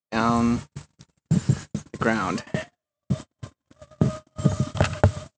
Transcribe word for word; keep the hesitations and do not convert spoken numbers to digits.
down the ground.